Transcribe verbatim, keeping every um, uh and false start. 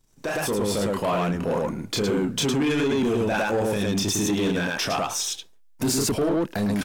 that's also quite important to, to really build that authenticity and that trust. The support and